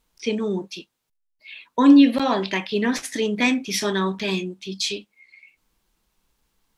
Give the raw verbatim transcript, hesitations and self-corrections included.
tenuti. Ogni volta che i nostri intenti sono autentici,